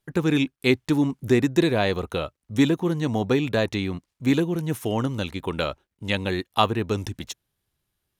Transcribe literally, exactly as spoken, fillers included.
പാവപ്പെട്ടവരിൽ ഏറ്റവും ദരിദ്രരായവർക്ക് വിലകുറഞ്ഞ മൊബൈൽ ഡാറ്റയും വിലകുറഞ്ഞ ഫോണും നൽകിക്കൊണ്ട് ഞങ്ങൾ അവരെ ബന്ധിപ്പിച്ചു.